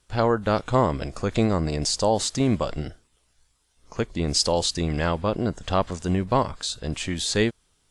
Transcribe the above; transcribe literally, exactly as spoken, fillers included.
powered dot com and clicking on the Install Steam button. Click the Install Steam Now button at the top of the new box and choose Save